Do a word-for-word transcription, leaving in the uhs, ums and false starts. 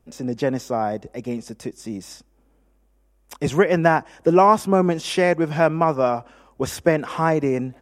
in the genocide against the Tutsis. It's written that the last moments shared with her mother were spent hiding